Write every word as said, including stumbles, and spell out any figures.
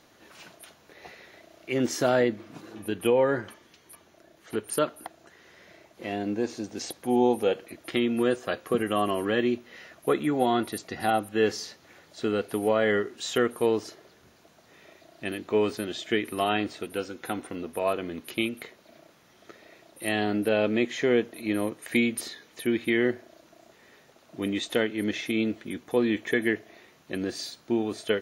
Inside the door flips up, and this is the spool that it came with. I put it on already. What you want is to have this so that the wire circles and it goes in a straight line so it doesn't come from the bottom and kink. And uh, make sure it, you know, it feeds through here. When you start your machine, you pull your trigger and this spool will start